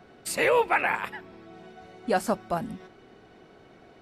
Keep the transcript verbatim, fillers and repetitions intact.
세워봐라. 여섯 번.